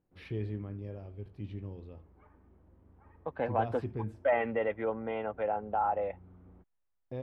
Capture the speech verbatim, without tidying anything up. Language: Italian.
scesi in maniera vertiginosa. Ok, Ti quanto basti si può pens- spendere più o meno per andare? Eh,